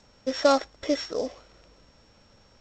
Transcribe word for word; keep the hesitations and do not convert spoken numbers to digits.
The soft pistol.